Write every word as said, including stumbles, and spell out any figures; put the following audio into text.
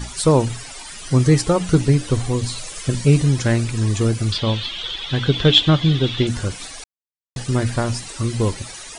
So, when they stopped to bait the horse and ate and drank and enjoyed themselves, I could touch nothing that they touched, my fast unbroken.